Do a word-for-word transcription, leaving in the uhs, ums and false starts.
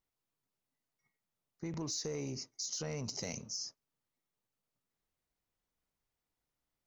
People say strange things.